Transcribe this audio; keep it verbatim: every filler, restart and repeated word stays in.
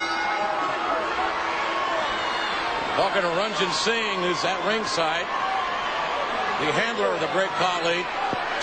Talking to Ranjin Singh, who's at ringside, the handler of the Great Khali.